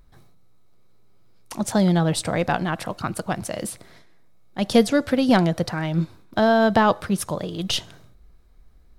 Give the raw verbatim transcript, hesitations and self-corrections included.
I'll tell you another story about natural consequences. My kids were pretty young at the time, uh, about preschool age.